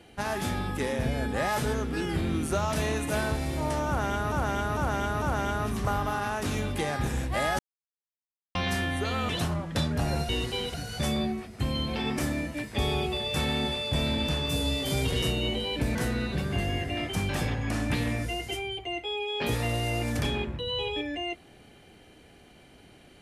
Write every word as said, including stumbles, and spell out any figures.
How you can have the blues all these times, mama, how you can have